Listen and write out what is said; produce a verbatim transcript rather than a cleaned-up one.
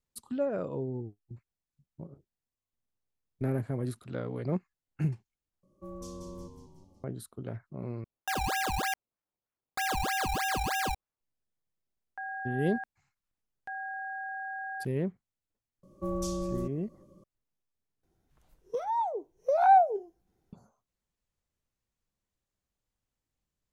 mayúscula o o naranja mayúscula? Bueno, mayúscula. mm, Sí, sí, sí.